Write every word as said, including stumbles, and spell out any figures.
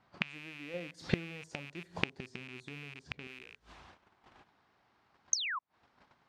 Xavier experienced some difficulties in resuming his career.